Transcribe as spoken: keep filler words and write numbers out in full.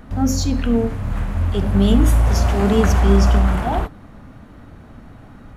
How's she prove? It means the story is based on the